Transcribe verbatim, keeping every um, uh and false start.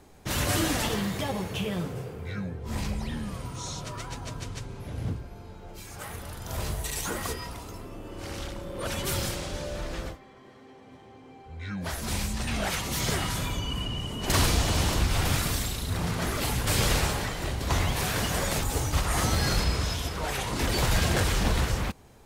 Team double kill.